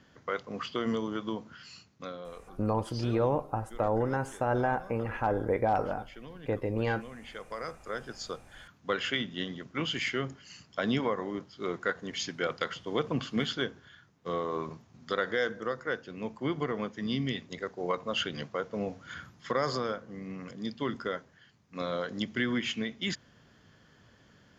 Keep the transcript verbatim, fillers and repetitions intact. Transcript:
Поэтому что имел в виду? Nos guió hasta una sala enjalbegada que tenía аппарат тратится большие деньги, плюс еще они воруют как не в себя, так что в этом смысле дорогая бюрократия, но к выборам это не имеет никакого отношения, поэтому фраза не только непривычной истины,